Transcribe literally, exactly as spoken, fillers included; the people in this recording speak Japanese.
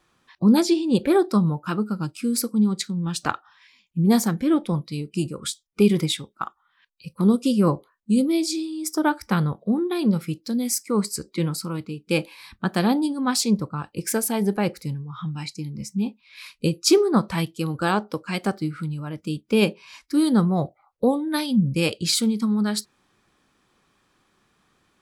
同じ日にペロトンも株価が急速に落ち込みました。皆さんペロトンという企業を知っているでしょうか？この企業、有名人インストラクターのオンラインのフィットネス教室っていうのを揃えていて、またランニングマシンとかエクササイズバイクというのも販売しているんですね。ジムの体験をガラッと変えたというふうに言われていて、というのもオンラインで一緒に友達